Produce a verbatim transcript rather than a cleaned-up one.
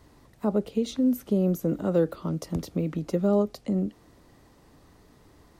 Applications, games, and other content may be developed in